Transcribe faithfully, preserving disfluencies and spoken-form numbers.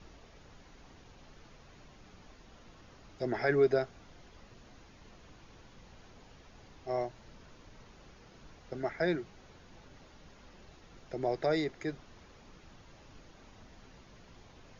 طب ما حلو ده. اه. طب ما حلو. طب ما هو طيب كده.